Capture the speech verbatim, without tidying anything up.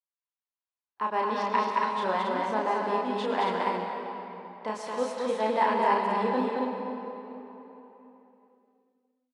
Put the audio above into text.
Aber nicht einfach Joanne, sondern Baby Joanne. Das Frustrierende an seinem Leben